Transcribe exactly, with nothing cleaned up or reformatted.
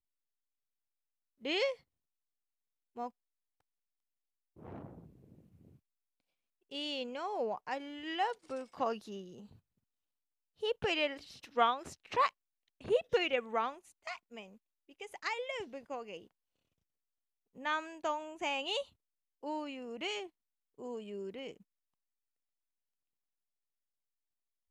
Di Mo- E no, I love bulgogi. He put a wrong stra- He put a wrong statement because I love bulgogi. 남동생이 우유를 우유를